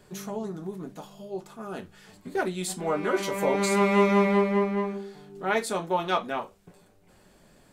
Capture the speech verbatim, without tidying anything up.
controlling the movement the whole time. You got to use some more inertia, folks. Right? So I'm going up now.